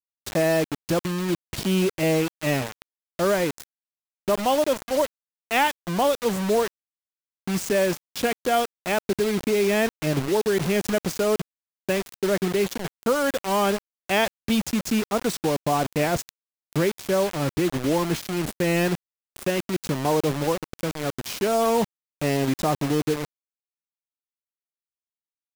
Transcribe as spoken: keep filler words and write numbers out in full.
Tag W P A N. All right. The Mullet of Morton, at Mullet of Morton, he says, checked out at the W P A N and Warbird Hanson episode. Thanks for the recommendation. Heard on at B T T underscore podcast. Great show. I'm a big War Machine fan. Thank you to Mullet of Morton for checking out the show. And we talked a little bit